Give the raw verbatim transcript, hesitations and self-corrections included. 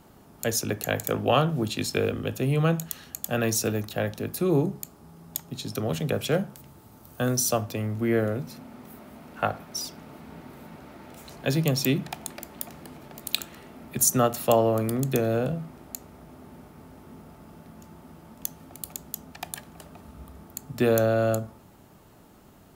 I select character one, which is the MetaHuman, and I select character two, which is the motion capture, and something weird happens. As you can see, it's not following the the